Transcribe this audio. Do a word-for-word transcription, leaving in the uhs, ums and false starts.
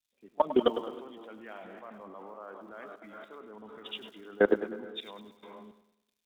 che quando i lavoratori italiani vanno a lavorare di là e svizzero devono percepire le retribuzioni